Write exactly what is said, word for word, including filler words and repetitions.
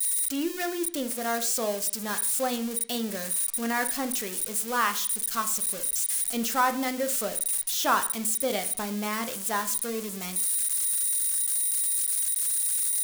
Do you really think that our souls do not flame with anger when our country is lashed with cossack whips and trodden underfoot, shot and spit at by mad, exasperated men?